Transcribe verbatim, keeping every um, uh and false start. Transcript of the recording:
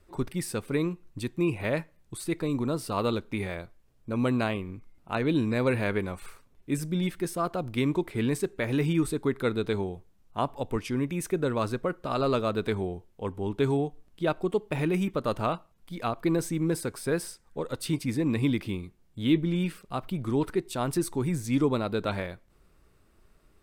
खुद की सफरिंग जितनी है उससे कई गुना ज़्यादा लगती है। Number nine, I will never have enough. इस बिलीफ के साथ आप गेम को खेलने से पहले ही उसे क्विट कर देते हो। आप अपॉर्चुनिटीज़ के दरवाजे पर ताला लगा देते हो और बोलते हो कि आपको तो पहले ही पता था कि आपके नसीब में सक्सेस और अच्छी चीज़ें नहीं लिखी। ये बिलीफ आपकी ग्रोथ के चांसेस को ही ज़ीरो बना देता है।